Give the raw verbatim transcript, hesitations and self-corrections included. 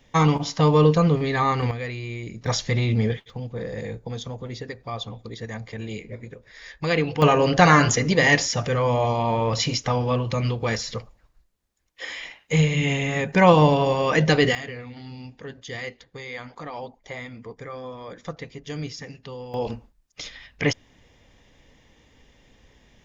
Ah no, stavo valutando Milano, magari trasferirmi, perché comunque come sono fuori sede qua, sono fuori sede anche lì, capito? Magari un po' la lontananza è diversa, però sì, stavo valutando questo. Eh, però è da vedere, è un progetto, poi ancora ho tempo, però il fatto è che già mi sento